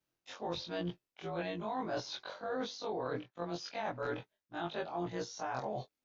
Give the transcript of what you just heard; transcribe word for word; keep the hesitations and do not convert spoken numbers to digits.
Horseman drew an enormous curved sword from a scabbard mounted on his saddle.